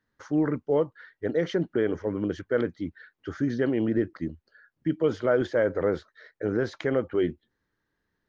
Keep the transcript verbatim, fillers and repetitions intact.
full report and action plan from the municipality to fix them immediately. People's lives are at risk, and this cannot wait.